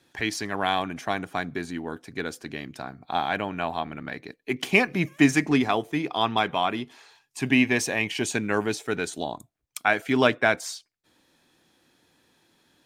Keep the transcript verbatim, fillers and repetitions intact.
pacing around and trying to find busy work to get us to game time. I, I don't know how I'm going to make it. It can't be physically healthy on my body to be this anxious and nervous for this long. I feel like that's